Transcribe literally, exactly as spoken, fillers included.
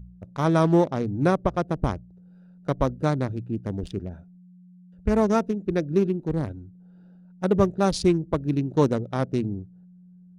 Akala mo ay napakatapat kapag ka nakikita mo sila. Pero ang ating pinaglilingkuran, ano bang klaseng paglilingkod ang ating